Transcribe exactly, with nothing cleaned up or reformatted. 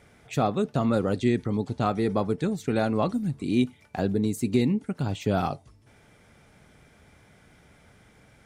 ශාව තම රජයේ ප්‍රමුඛතාවය බවට ඕස්ට්‍රේලියානු අගමැති ඇල්බනීසිගෙන් ප්‍රකාශයක්.